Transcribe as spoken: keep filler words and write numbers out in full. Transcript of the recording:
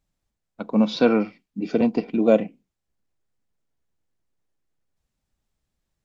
a conocer diferentes lugares.